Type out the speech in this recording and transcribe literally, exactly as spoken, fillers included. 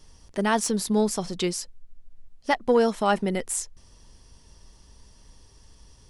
Then add some small sausages. Let boil five minutes.